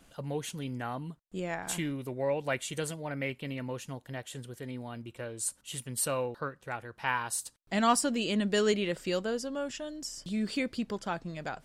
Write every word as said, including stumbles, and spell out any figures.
emotionally numb yeah. to the world. Like, she doesn't want to make any emotional connections with anyone because she's been so hurt throughout her past. And also the inability to feel those emotions. You hear people talking about